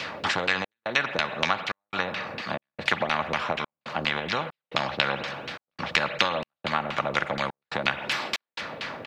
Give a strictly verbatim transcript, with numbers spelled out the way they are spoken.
Uso del nivel de alerta, lo más probable es que podamos bajarlo a nivel dos. Vamos a ver, nos queda toda la semana para ver cómo evoluciona.